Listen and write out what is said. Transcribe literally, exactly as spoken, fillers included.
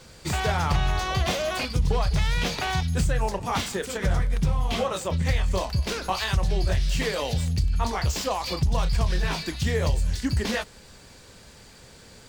Style to the butt. This ain't on the pop tip, check it out. What is a panther? An animal that kills. I'm like a shark with blood coming out the gills. You can never